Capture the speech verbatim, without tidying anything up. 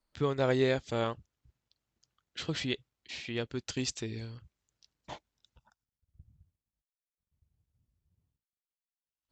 peu en arrière. Enfin, je crois que je suis, je suis un peu triste et euh,